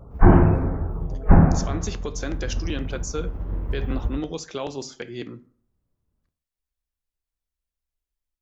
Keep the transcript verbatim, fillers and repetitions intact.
zwanzig Prozent der Studienplätze werden nach Numerus Clausus vergeben.